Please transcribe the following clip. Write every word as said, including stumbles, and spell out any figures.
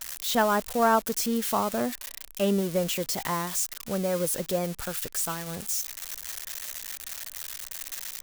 "Shall I pour out the tea, Father?" Amy ventured to ask, when there was again perfect silence.